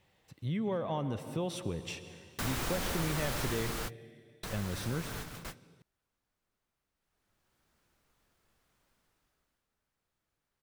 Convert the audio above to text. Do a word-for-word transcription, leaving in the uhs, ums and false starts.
You are on the Fill Switch. The question we have today, and listeners,